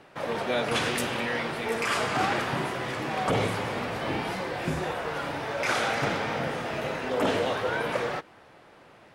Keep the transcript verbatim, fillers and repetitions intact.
Those guys on the engineering team.